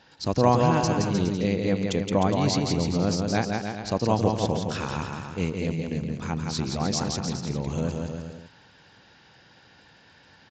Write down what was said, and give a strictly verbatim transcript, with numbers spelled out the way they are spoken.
สทรห้าสัตหีบ เอ เอ็ม เจ็ดร้อยยี่สิบกิโลเฮิรตซ์และสทรหกสงขลา เอ เอ็ม หนึ่งพันสี่ร้อยสามสิบเอ็ดกิโลเฮิรตซ์